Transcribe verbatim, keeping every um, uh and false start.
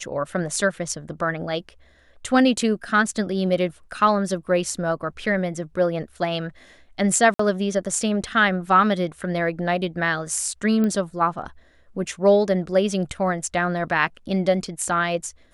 or from the surface of the burning lake. twenty-two constantly emitted columns of gray smoke or pyramids of brilliant flame, and several of these at the same time vomited from their ignited mouths streams of lava, which rolled in blazing torrents down their back, indented sides,